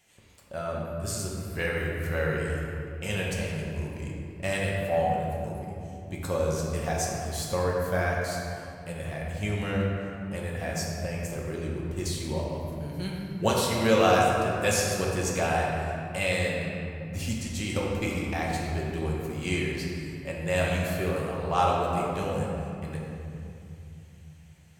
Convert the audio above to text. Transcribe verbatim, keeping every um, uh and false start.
Um, this is a very, very entertaining movie and informative movie because it has some historic facts and it had humor and it had some things that really would piss you off. Mm-hmm. Once you realize that this is what this guy and the G O P actually been doing for years, and now you feeling a lot of what they're doing.